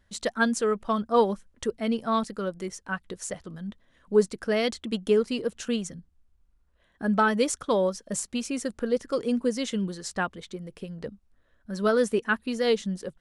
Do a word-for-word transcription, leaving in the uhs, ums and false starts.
to answer upon oath to any article of this Act of Settlement, was declared to be guilty of treason, and by this clause a species of political inquisition was established in the kingdom, as well as the accusations of